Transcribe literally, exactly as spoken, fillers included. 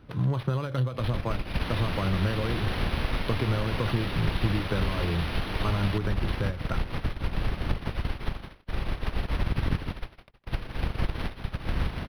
mun mielestä meillä oli aika hyvä tasapaino. tasapaino. Meillä oli, toki meillä oli tosi hyviä pelaajia. Mä näen kuitenkin se, että